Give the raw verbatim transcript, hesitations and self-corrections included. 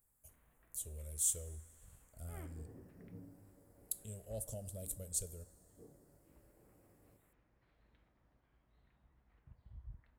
That's all it is. So, um, you know, Ofcom's now come out and said they're